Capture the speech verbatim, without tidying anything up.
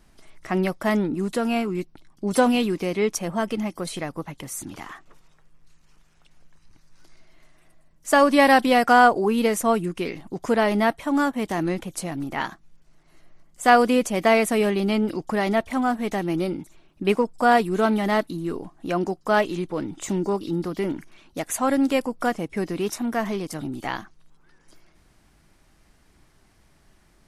강력한 우정의, 우정의 유대를 재확인할 것이라고 밝혔습니다. 사우디아라비아가 오일에서 육일 우크라이나 평화회담을 개최합니다. 사우디 제다에서 열리는 우크라이나 평화회담에는 미국과 유럽연합 이유, 영국과 일본, 중국, 인도 등 약 서른 개 국가 대표들이 참가할 예정입니다.